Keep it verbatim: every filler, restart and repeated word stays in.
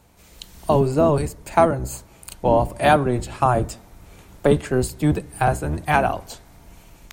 Although his parents were of average height, Baker stood as an adult.